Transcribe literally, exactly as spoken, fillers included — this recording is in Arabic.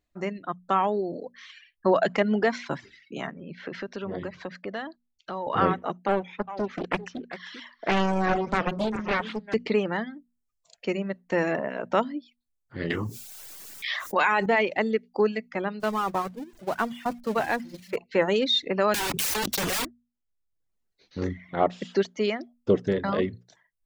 بعدين قطعه. هو كان مجفف يعني في فطر أيوة مجفف كده، او قعد أيوة قطعه وحطه في الاكل. آه وبعدين حط كريمه كريمه آه، طهي، أيوة وقعد بقى يقلب كل الكلام ده مع بعضه، وقام حطه بقى في, في عيش اللي هو مم، عارف التورتيه. تورتين اه أيوة